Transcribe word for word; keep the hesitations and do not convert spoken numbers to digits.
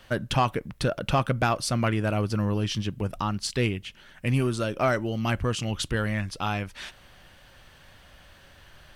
talk to talk about somebody that I was in a relationship with on stage, and he was like, all right, well, in my personal experience, I've